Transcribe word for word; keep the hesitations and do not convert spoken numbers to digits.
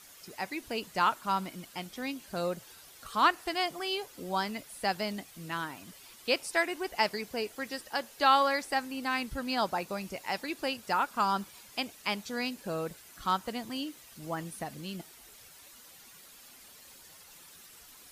to every plate dot com and entering code confidently one seven nine. Get started with EveryPlate for just one dollar and seventy-nine cents per meal by going to every plate dot com and entering code confidently one seventy-nine.